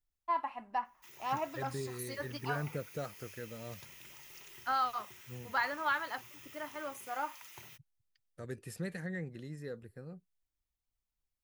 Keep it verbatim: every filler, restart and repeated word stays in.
انا بحبها، يعني بحب بتحبي الشخصيات دي قوي. الجرانتا بتاعته كده، اه. اه، مم. وبعدين هو عامل افلام كتيره حلوه الصراحه. طب انت سمعتي حاجة انجليزي قبل كده؟